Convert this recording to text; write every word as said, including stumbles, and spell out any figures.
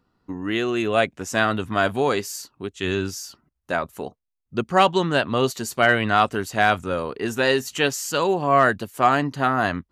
really like the sound of my voice, which is doubtful. The problem that most aspiring authors have, though, is that it's just so hard to find time